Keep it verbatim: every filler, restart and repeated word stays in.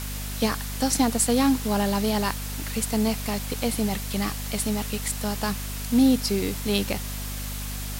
Ja tosiaan tässä Young-puolella vielä Kristin Neff käytti esimerkkinä esimerkiksi tuota Me Too-liikettä.